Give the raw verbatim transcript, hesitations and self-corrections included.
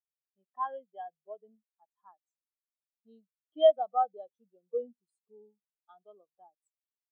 He carries their burden at heart. He cares about their children going to school and all of that.